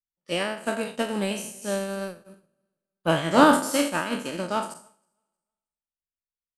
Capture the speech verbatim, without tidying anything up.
بتاع فبيحتاجوا ناس فهتعرف تسافر عادي، يعني أنت هتعرف